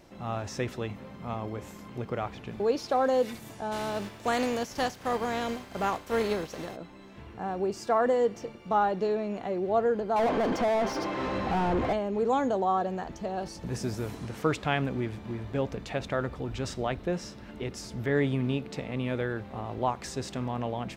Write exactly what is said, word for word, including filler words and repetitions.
uh, safely uh, with liquid oxygen. We started uh, planning this test program about three years ago. Uh, we started by doing a water development test, um, and we learned a lot in that test. This is the, the first time that we've, we've built a test article just like this. It's very unique to any other uh, lock system on a launch